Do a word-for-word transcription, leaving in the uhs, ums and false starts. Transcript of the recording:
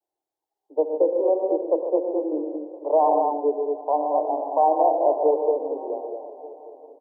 The specimen is successfully ground with final and final abrasive media.